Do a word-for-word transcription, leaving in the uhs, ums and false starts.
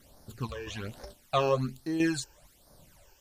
Australasia, um, is